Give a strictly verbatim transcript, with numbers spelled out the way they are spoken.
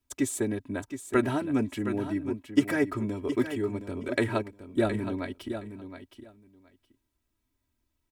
ꯀꯤ ꯁꯦꯅꯦꯠꯅ ꯄ꯭ꯔꯙꯥꯟ ꯃꯟꯇ꯭ꯔꯤ ꯃꯣꯗꯤꯕꯨ ꯏꯀꯥꯏ ꯈꯨꯝꯅꯕ ꯎꯠꯈꯤꯕ ꯃꯇꯝꯗ ꯑꯩꯍꯥꯛ ꯌꯥꯝꯅ ꯅꯨꯡꯉꯥꯏꯈꯤ꯫